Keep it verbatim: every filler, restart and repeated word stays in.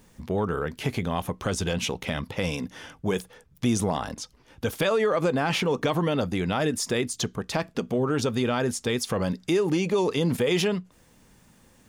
border and kicking off a presidential campaign with these lines. The failure of the national government of the United States to protect the borders of the United States from an illegal invasion